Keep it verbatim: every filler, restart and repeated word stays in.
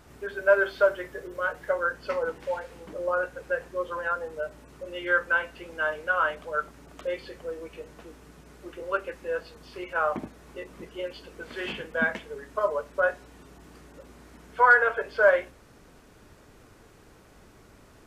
there's another subject that we might cover at some other point. A lot of that goes around in the in the year of nineteen ninety-nine, where basically we can we can look at this and see how it begins to position back to the Republic. But far enough and say,